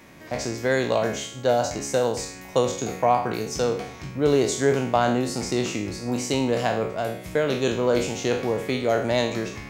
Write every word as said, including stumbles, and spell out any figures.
It's very large dust, it settles close to the property, and so really it's driven by nuisance issues. We seem to have a, a fairly good relationship with our feed yard managers.